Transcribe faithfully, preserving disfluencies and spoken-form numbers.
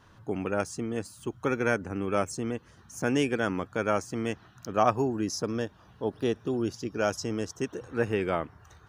कुंभ राशि में, शुक्र ग्रह धनु राशि में, शनि ग्रह मकर राशि में, राहु वृषभ में और केतु वृश्चिक राशि में स्थित रहेगा।